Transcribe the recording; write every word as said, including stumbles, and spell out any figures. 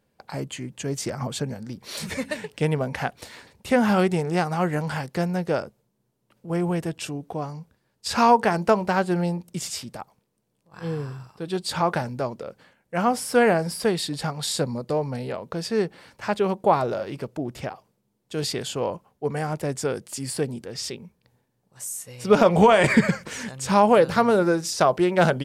I G 追起来好圣人力给你们看，天还有一点亮，然后人海跟那个微微的烛光，超感动，大家这边一起祈祷，哇、嗯，对，就超感动的。然后虽然碎石场什么都没有，可是他就会挂了一个布条，就写说我们要在这击碎你的心。哇塞，是不是很会？超会，他们的小编应该很厉